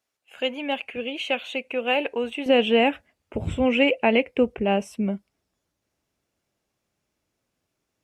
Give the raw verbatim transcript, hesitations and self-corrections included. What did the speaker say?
Freddie Mercury cherchait querelle aux usagères pour songer à l'ectoplasme.